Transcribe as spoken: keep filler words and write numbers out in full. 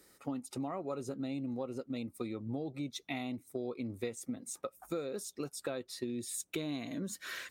points tomorrow. What does it mean, and what does it mean for your mortgage and for investments? But first, let's go to scams,